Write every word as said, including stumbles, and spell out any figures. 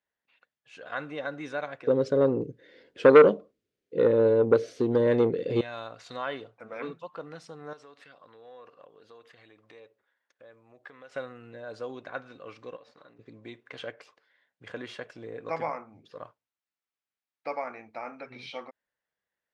ش عندي عندي زرعة كده مثلًا شجرة آآ بس ما يعني م هي صناعية، فكنت تمام. بافكّر مثلًا إن أنا أزوّد فيها أنوار أو أزوّد فيها ليدات فاهم، ممكن مثلًا أزوّد عدد الأشجار أصلًا عندي في البيت كشكل، بيخلّي الشكل لطيف طبعًا. بصراحة. طبعًا أنت عندك إمم. الشجر